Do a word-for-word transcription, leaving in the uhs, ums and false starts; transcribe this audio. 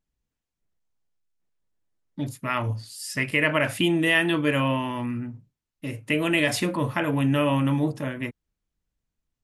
Pues, vamos, sé que era para fin de año, pero mm, eh, tengo negación con Halloween, no, no me gusta.